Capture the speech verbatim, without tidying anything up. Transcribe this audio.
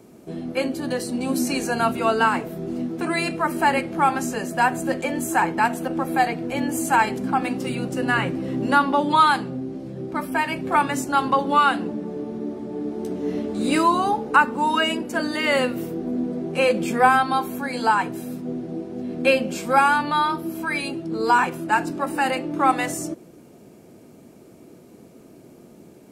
into this new season of your life. Three prophetic promises. That's the insight. That's the prophetic insight coming to you tonight. Number one, prophetic promise number one. You are going to live a drama-free life. A drama-free life. That's prophetic promise